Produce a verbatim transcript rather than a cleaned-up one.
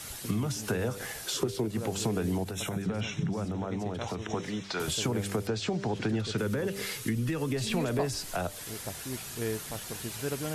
Moster, soixante-dix pour cent d'alimentation des vaches doit normalement être produite sur l'exploitation. Pour obtenir ce label, une dérogation la baisse à